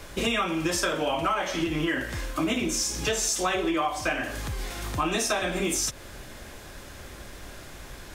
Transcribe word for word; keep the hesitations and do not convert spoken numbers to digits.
Hitting on this side of the wall, I'm not actually hitting here. I'm hitting just slightly off center. On this side, I'm hitting